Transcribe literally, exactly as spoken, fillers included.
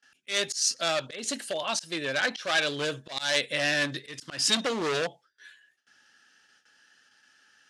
It's a basic philosophy that I try to live by, and it's my simple rule.